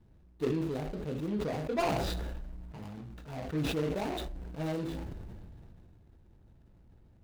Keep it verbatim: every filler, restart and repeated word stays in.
didn't let the pigeon grab the bus. Um, I appreciate that, and